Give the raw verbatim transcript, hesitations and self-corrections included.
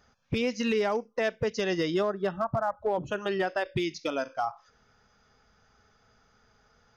Page layout tab पे चले जाइए और यहां पर आपको ऑप्शन मिल जाता है पेज कलर का।